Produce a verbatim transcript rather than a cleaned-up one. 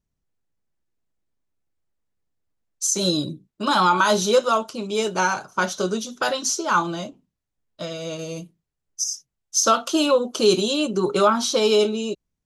Sim. Não, a magia do alquimia dá, faz todo o diferencial, né? É, só que o querido, eu achei ele.